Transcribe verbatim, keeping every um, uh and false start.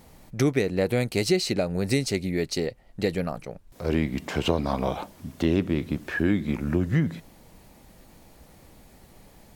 두베 레던 개제시라 원진 제기외제 내주나종 어리기 최소나라 대백이 표기 로유기